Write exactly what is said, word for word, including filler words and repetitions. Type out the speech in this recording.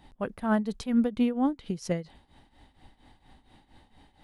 "What kind of timber do you want?" he said.